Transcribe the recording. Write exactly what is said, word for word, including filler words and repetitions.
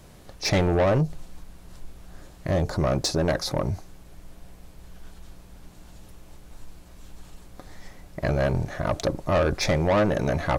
chain one, and come on to the next one, and then half double, or chain one, and then half